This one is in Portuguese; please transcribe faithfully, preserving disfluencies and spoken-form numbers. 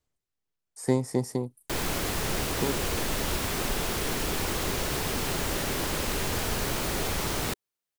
Sim, sim, sim. Pois.